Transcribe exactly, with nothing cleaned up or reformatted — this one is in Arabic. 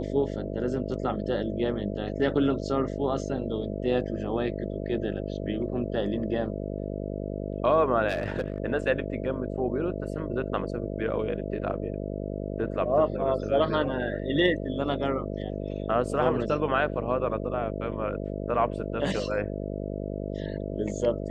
فوق، فانت لازم تطلع متقل جامد. انت هتلاقي كل اللي بتصور فوق اصلا جوانتات وجواكت وكده، لابس بيكونوا متقلين جامد. اه ما الناس يعني بتتجمد فوق، بيقولوا انت اصلا بتطلع مسافه كبيره قوي يعني بتتعب يعني تطلع اه بتفضل مثلا فبصراحة انا قلقت اللي انا اجرب يعني انا الصراحه مش المغامرة دي. طالبه معايا فرهاده، انا طالع فاهم طالع ابسط نفسي ولا ايه. بالظبط.